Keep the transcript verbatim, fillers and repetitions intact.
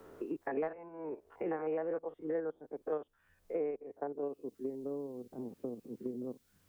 y paliar en, en la medida de lo posible los efectos eh, que están todos sufriendo, estamos todos sufriendo